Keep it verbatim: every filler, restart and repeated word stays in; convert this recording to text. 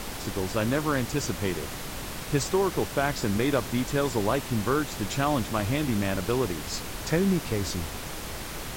obstacles I never anticipated. Historical facts and made-up details alike converged to challenge my handyman abilities. Tony Casey.